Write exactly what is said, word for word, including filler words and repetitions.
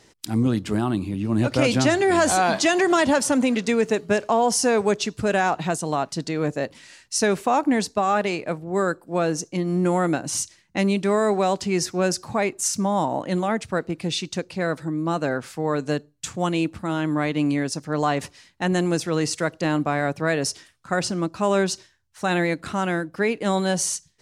I'm really drowning here. You want to help okay, out, John? Okay, gender has uh, gender might have something to do with it, but also what you put out has a lot to do with it. So Faulkner's body of work was enormous, and Eudora Welty's was quite small, in large part because she took care of her mother for the twenty prime writing years of her life, and then was really struck down by arthritis. Carson McCullers, Flannery O'Connor, great illness,